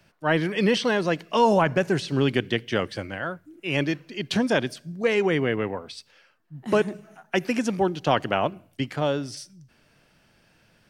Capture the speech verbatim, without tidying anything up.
right? Initially, I was like, oh, I bet there's some really good dick jokes in there. And it, it turns out it's way, way, way, way worse. But I think it's important to talk about because